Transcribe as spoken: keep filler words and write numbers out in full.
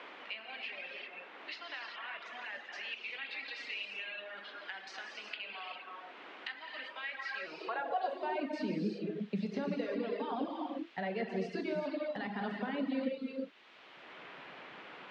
and wondering, it's not that hard, it's not that deep. You can actually just say no, um, something came up. I'm not going to fight you, but I'm going to fight you if you tell me that you're going to come and I get to the studio and I cannot find you.